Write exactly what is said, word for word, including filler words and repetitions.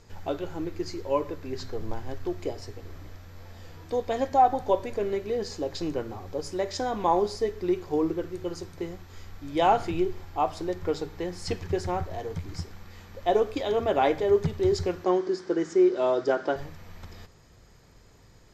अगर हमें किसी और पे पेस्ट करना है तो कैसे करेंगे? तो पहले तो आपको कॉपी करने के लिए सिलेक्शन करना होता है। सिलेक्शन आप माउस से क्लिक होल्ड करके कर सकते हैं, या फिर आप सिलेक्ट कर सकते हैं शिफ्ट के साथ एरो की से। तो एरो की अगर मैं राइट एरो की प्रेस करता हूँ तो इस तरह से जाता है।